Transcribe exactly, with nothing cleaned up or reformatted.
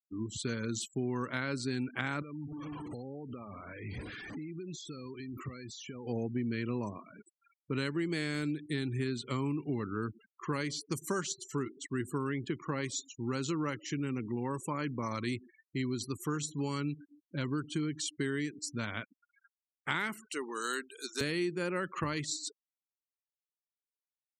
who says, "For as in Adam all die, even so in Christ shall all be made alive. But every man in his own order, Christ the firstfruits," referring to Christ's resurrection in a glorified body. He was the first one ever to experience that. "Afterward, they that are Christ's